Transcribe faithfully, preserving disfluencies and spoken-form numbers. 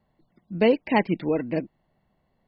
በየካቲት ወር